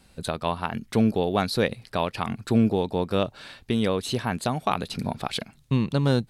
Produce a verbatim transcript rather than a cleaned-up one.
则高喊中国万岁，高唱中国国歌，并有稀罕脏话的情况发生。嗯，那么